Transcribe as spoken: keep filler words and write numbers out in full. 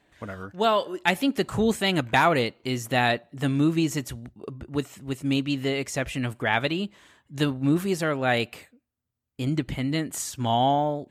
whatever. Well, I think the cool thing about it is that the movies, it's with with maybe the exception of Gravity, the movies are like independent, small